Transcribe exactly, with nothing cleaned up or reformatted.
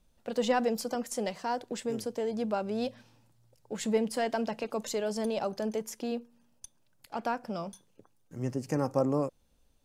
Protože já vím, co tam chci nechat, už vím, hmm. co ty lidi baví, už vím, co je tam tak jako přirozený, autentický a tak, no. Mě teďka napadlo,